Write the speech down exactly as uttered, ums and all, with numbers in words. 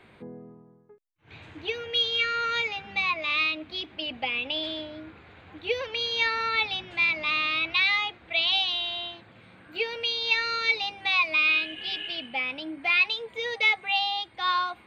Give me all in my land, keep it burning. Give me all in my land, I pray. Give me all in my land, keep it burning, burning to the break of